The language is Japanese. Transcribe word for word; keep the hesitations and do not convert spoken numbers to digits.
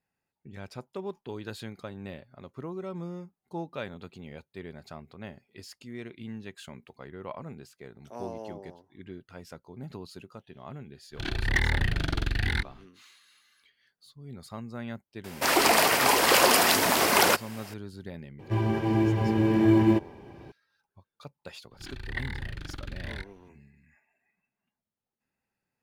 いや、チャットボットを置いた瞬間にね、あの、プログラム公開の時にはやってるようなちゃんとね、エスキューエル インジェクションとかいろいろあるんですけれども、攻撃を受ける対策をね、どうするかっていうのはあるんですよ。とか、うん、そういうの散々やってるんで、そんなズルズルやねんみたいな感じですね。分かった人が作ってないんじゃないですかね。うん